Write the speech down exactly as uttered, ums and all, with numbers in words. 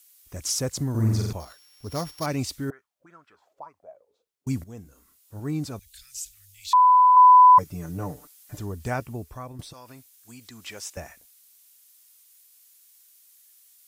that sets Marines apart. With our fighting spirit, we don't just fight battles, we win them. Marines are the constant our nation fight the unknown, and through adaptable problem solving, we do just that.